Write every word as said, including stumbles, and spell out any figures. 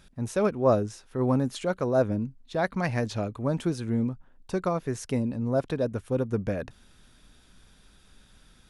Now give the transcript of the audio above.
And so it was, for when it struck eleven, Jack my Hedgehog went to his room, took off his skin, and left it at the foot of the bed.